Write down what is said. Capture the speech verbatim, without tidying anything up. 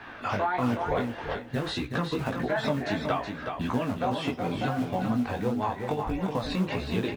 係崩潰。有時根本係冇心戰鬥。如果能夠説明任何問題嘅話，過去一個星期以嚟，